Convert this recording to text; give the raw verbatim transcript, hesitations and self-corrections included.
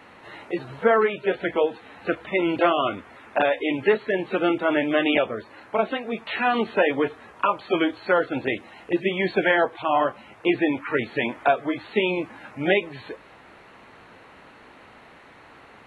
is very difficult to pin down uh, in this incident and in many others. But I think we can say with absolute certainty is the use of air power is increasing. Uh, we've seen MiGs